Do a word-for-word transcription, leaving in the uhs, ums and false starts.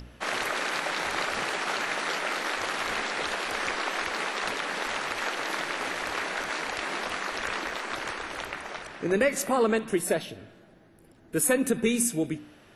In the next parliamentary session, the centrepiece will be